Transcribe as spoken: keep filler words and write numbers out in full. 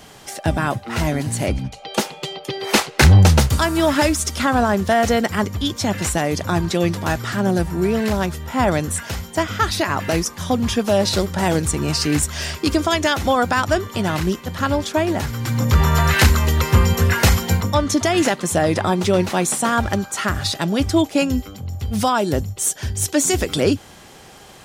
about parenting. I'm your host, Caroline Verdon, and each episode I'm joined by a panel of real-life parents to hash out those controversial parenting issues. You can find out more about them in our Meet the Panel trailer. On today's episode, I'm joined by Sam and Tash, and we're talking violence, specifically